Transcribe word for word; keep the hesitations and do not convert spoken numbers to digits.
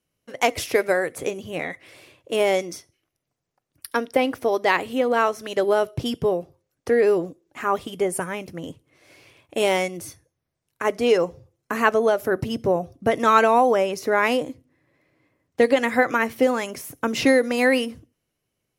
extroverts in here. And I'm thankful that he allows me to love people through how he designed me. And I do. I have a love for people, but not always, right? They're going to hurt my feelings. I'm sure Mary